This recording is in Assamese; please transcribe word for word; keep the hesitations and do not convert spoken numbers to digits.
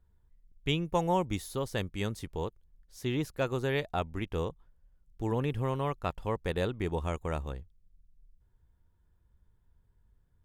পিং পঙৰ বিশ্ব চেম্পিয়নশ্বিপত চিৰিচ-কাগজেৰে আবৃত পুৰণি ধৰণৰ কাঠৰ পেডেল ব্যৱহাৰ কৰা হয়।